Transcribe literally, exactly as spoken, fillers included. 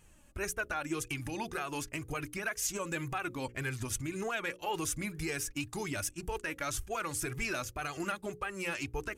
prestatarios involucrados en cualquier acción de embargo en el dos mil nueve o dos mil diez y cuyas hipotecas fueron servidas para una compañía hipotecaria